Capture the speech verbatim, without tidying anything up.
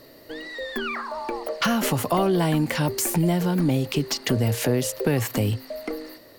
Half of all lion cubs never make it to their first birthday.